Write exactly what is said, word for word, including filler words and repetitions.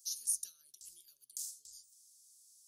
has died in the alligator pool.